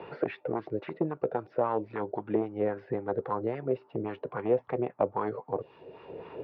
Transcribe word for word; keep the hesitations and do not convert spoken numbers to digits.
Существует значительный потенциал для углубления взаимодополняемости между повестками обоих органов.